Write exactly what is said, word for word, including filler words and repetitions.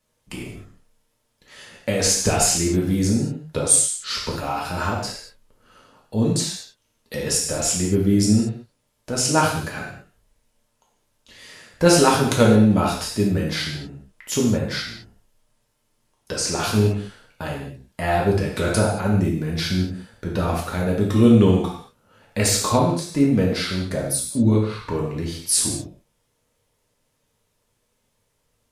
gehen. Er ist das Lebewesen, das Sprache hat, und er ist das Lebewesen, das lachen kann. Das Lachen können macht den Menschen zum Menschen. Das Lachen, ein Erbe der Götter an den Menschen, bedarf keiner Begründung. Es kommt dem Menschen ganz ursprünglich zu.